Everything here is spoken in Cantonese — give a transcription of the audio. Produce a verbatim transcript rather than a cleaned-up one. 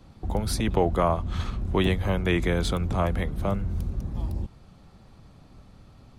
公司報價會影響你嘅信貸評分